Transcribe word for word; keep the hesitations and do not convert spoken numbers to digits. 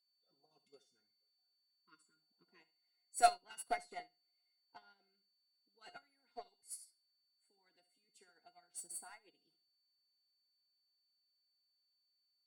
I love listening. Awesome. Okay. So last question. Um, what are your hopes for the future of our society?